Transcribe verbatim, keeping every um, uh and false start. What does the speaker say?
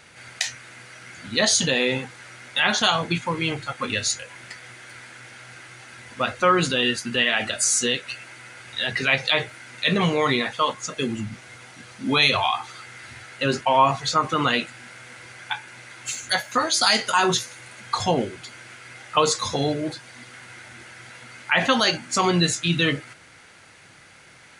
yesterday, actually, before we even talk about yesterday, but Thursday is the day I got sick, because I, I, in the morning, I felt something was way off. It was off or something, like, at first I thought I was cold. I was cold. I felt like someone just either